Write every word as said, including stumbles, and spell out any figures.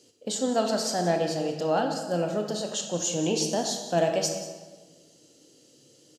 És un dels escenaris habituals de les rutes excursionistes per aquest